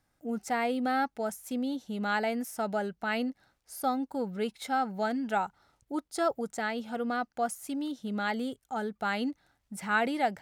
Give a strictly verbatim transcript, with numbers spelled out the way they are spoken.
उचाइमा पश्चिमी Himalayan subalpine शङ्कुवृक्ष वन र उच्च उचाइहरूमा पश्चिमी हिमाली अल्पाइन झाडी र